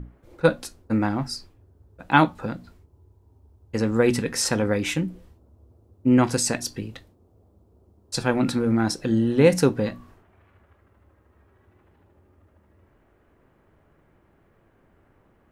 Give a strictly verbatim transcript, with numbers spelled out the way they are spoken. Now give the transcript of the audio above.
put the mouse, the output is a rate of acceleration, not a set speed. So if I want to move the mouse a little bit,